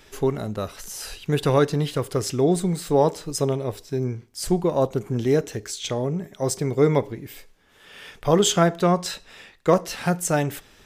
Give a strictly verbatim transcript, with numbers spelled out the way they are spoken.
Telefonandacht. Ich möchte heute nicht auf das Losungswort, sondern auf den zugeordneten Lehrtext schauen aus dem Römerbrief. Paulus schreibt dort: Gott hat sein